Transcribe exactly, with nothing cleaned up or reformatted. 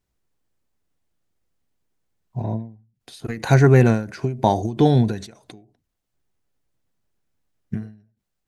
哦，所以它是为了出于保护动物的角度。嗯。